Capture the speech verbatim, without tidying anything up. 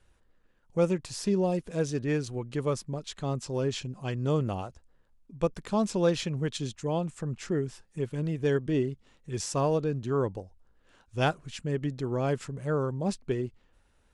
Whether to see life as it is will give us much consolation, I know not, but the consolation which is drawn from truth, if any there be, is solid and durable. That which may be derived from error must be,